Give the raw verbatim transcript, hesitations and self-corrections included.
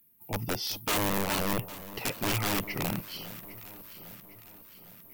of the spiral technihydrons.